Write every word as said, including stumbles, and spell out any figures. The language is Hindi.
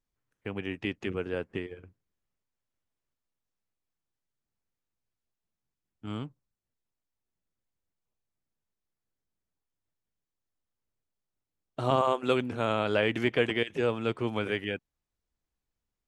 ह्यूमिडिटी इतनी बढ़ जाती है। हम्म। हाँ हम लोग, हाँ लाइट भी कट गई थी, हम लोग खूब मजे किए।